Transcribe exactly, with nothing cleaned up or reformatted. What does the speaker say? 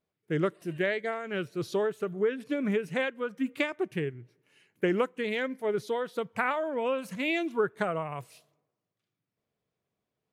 They looked to Dagon as the source of wisdom. His head was decapitated. They looked to him for the source of power. Well, his hands were cut off.